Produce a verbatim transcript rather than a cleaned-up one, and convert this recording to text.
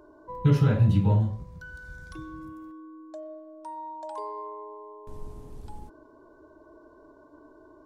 要出来看极光吗？